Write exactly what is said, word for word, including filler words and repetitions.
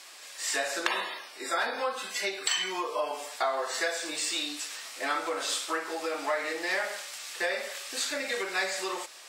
sesame is I'm going to take a few of our sesame seeds and I'm going to sprinkle them right in there. Okay? This is going to give a nice little